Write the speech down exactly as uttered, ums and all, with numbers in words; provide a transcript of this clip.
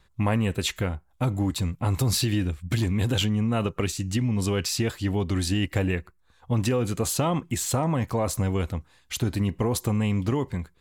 Монеточка, Агутин, Антон Севидов. Блин, мне даже не надо просить Диму называть всех его друзей и коллег. Он делает это сам, и самое классное в этом, что это не просто неймдропинг,